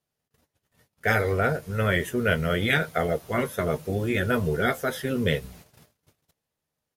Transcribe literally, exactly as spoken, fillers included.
Carla no és una noia a la qual se la pugui enamorar fàcilment.